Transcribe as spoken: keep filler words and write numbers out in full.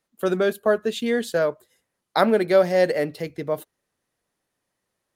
for the most part this year. So I'm going to go ahead and take the Buffalo.